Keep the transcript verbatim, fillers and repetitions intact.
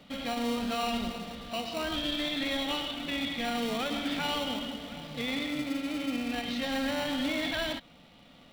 كوثر فصل لربك وانحر إن شانئك